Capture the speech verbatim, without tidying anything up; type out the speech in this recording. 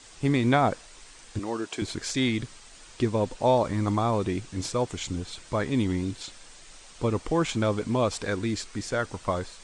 He may not, in order to succeed, give up all animality and selfishness by any means, but a portion of it must at least be sacrificed.